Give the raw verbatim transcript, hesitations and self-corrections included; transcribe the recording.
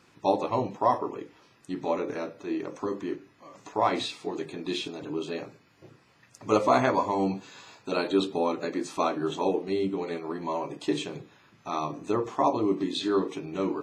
bought the home properly. You bought it at the appropriate price for the condition that it was in. But if I have a home that I just bought, maybe it's five years old, me going in and remodeling the kitchen, um, there probably would be zero to no